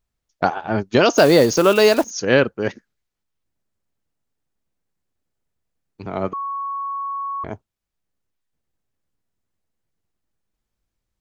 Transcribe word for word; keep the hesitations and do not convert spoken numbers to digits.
Ah, yo no sabía, yo solo leía la suerte. No,